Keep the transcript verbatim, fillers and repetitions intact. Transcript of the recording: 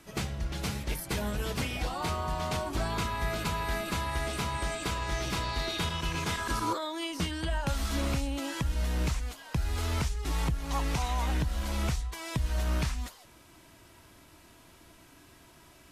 It's gonna be alright, as long as you love me. Uh-oh.